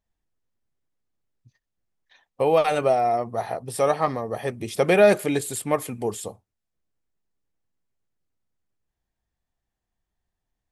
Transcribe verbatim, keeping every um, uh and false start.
هو انا ب- بح... بصراحة ما بحبش. طب ايه رأيك في الاستثمار في البورصة؟